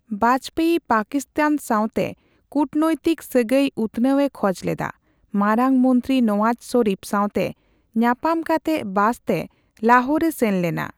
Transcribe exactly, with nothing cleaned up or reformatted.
ᱵᱟᱡᱯᱮᱭᱤ ᱯᱟᱠᱤᱥᱛᱟᱱ ᱥᱟᱣᱛᱮ ᱠᱩᱴᱱᱳᱭᱛᱤᱠ ᱥᱟᱹᱜᱟᱹᱭ ᱩᱛᱱᱟᱹᱣ ᱮ ᱠᱷᱚᱡᱽ ᱞᱮᱫᱟ, ᱢᱟᱨᱟᱝ ᱢᱚᱱᱛᱨᱤ ᱱᱚᱣᱟᱡᱽ ᱥᱚᱨᱤᱯᱷ ᱥᱟᱣᱛᱮ ᱧᱟᱯᱟᱢ ᱠᱟᱛᱮ ᱵᱟᱥᱛᱮ ᱞᱟᱦᱳᱨ ᱮ ᱥᱮᱱ ᱞᱮᱱᱟ ᱾